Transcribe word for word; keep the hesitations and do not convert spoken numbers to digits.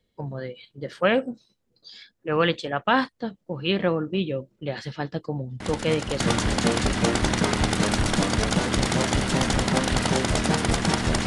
como de, de fuego. Luego le eché la pasta, cogí y revolví yo. Le hace falta como un toque de queso.